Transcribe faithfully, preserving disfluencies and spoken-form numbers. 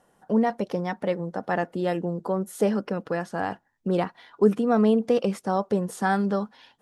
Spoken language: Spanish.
Una pequeña pregunta para ti, algún consejo que me puedas dar. Mira, últimamente he estado pensando